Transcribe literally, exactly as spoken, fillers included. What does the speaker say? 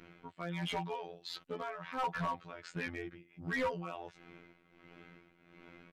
your financial goals, no matter how complex they may be. Real wealth